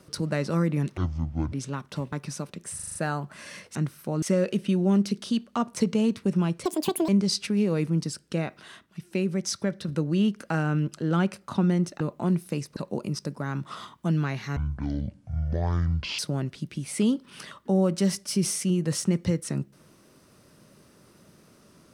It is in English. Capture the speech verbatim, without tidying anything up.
tool that is already on everybody's laptop, Microsoft Excel, and follow. So if you want to keep up to date with my tips and tricks in the industry, or even just get my favorite script of the week, um, like, comment on Facebook or Instagram on my handle, Mind Swan P P C, or just to see the snippets and